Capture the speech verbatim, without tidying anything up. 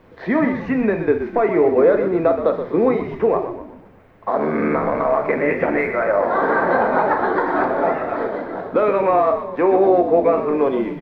強い信念でスパイをおやりになったすごい人があんなのなわけねえじゃねえかよ。だけどまあ情報を交換するのに